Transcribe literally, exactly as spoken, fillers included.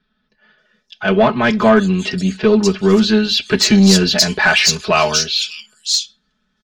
I want my garden to be filled with roses, petunias, and passion flowers.